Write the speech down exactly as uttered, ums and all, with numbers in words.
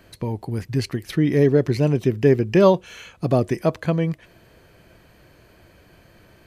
Spoke with District three A Representative David Dill about the upcoming